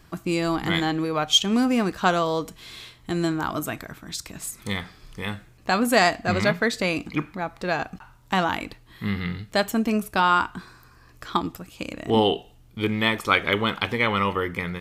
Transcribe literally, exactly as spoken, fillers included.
with you, and right. then we watched a movie and we cuddled, and then that was like our first kiss. Yeah, yeah. That was it. That mm-hmm. was our first date. Yep. Wrapped it up. I lied. Mm-hmm. That's when things got complicated. Well, the next, like, I went, I think I went over again